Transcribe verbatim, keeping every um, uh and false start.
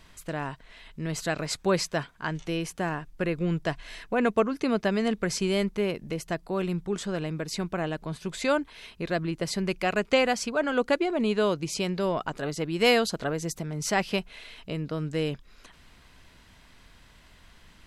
Nuestra, nuestra respuesta ante esta pregunta. Bueno, por último, también el presidente destacó el impulso de la inversión para la construcción y rehabilitación de carreteras y, bueno, lo que había venido diciendo a través de videos, a través de este mensaje, en donde